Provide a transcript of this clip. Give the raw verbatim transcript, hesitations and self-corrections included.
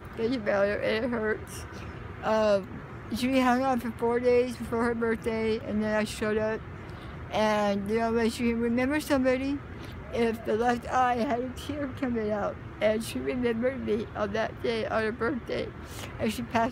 Think about it, it hurts. Uh, she hung on for four days before her birthday, and then I showed up. And you know, when she remembers somebody, if the left eye had a tear coming out, and she remembered me on that day, on her birthday, and she passed